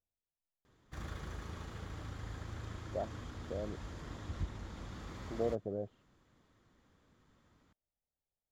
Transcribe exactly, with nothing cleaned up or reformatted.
صح. جامد. دورك يا باشا.